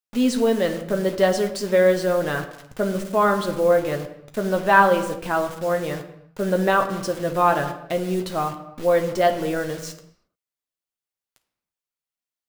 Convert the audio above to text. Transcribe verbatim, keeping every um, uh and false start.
These women from the deserts of Arizona, from the farms of Oregon, from the valleys of California, from the mountains of Nevada and Utah were in deadly earnest.